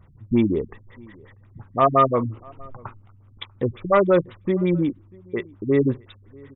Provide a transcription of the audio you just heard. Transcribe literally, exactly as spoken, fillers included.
needed. Um, as far as I see, it is